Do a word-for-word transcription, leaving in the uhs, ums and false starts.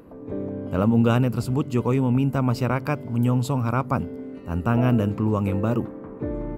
Dalam unggahannya tersebut, Jokowi meminta masyarakat menyongsong harapan, tantangan dan peluang yang baru.